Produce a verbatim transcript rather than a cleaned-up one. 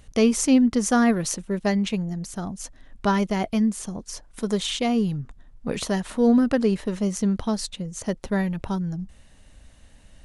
They seemed desirous of revenging themselves by their insults for the shame which their former belief of his impostures had thrown upon them.